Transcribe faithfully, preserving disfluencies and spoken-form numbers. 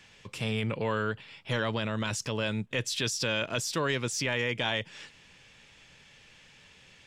cocaine or heroin or mescaline. It's just a, a story of a C I A guy